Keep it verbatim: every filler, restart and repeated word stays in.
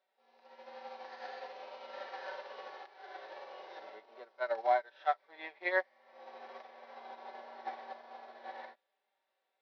So we can get a better, wider shot for you here.